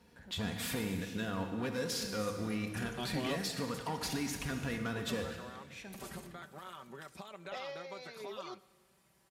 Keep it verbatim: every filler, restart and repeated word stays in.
Jack Feen now with us. Uh, we have two guests. Robert Oxley's the campaign manager. Coming back round. We're going to pot him down. They're about to clown.